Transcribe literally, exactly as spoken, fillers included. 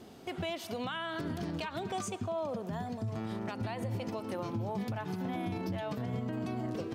Esse peixe do mar que arranca esse couro da mão, pra trás é ficou teu amor, pra frente é o vento.